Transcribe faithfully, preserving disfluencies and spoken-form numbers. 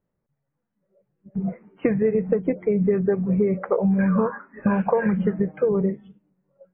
kiziritse kitigeze guheka umuntu nuko mukiziture